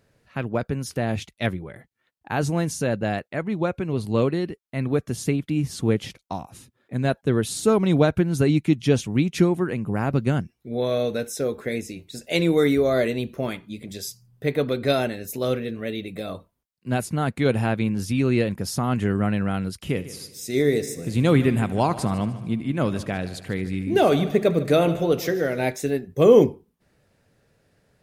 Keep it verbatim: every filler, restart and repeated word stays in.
had weapons stashed everywhere. Asselin said that every weapon was loaded and with the safety switched off, and that there were so many weapons that you could just reach over and grab a gun. Whoa, that's so crazy. Just anywhere you are at any point, you can just pick up a gun and it's loaded and ready to go. And that's not good having Zelia and Cassandra running around as kids. Seriously. Because you know he didn't have locks on him. You, you know this guy is just crazy. No, you pick up a gun, pull the trigger on accident, boom.